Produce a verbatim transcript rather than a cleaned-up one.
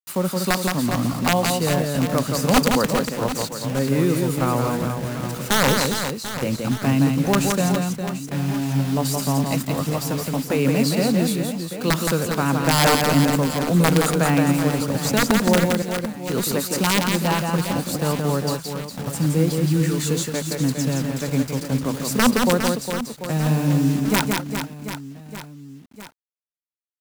voor de geslachtshormonen. Als je een progesterontekort hebt, wat bij heel veel vrouwen het geval is, denk aan pijn in de borsten, last van, echt last hebben van P M S, hè, dus klachten qua buik en bijvoorbeeld onderrugpijn voordat je opgesteld moet worden, heel slecht slapen de dagen voordat je opgesteld wordt. Dat zijn een beetje de usual suspects met betrekking tot een progesterontekort. Uh, ja, ja, ja, ja.